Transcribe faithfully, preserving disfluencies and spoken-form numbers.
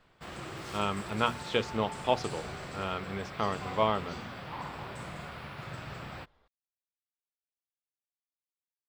Um, and that's just not possible um, in this current environment.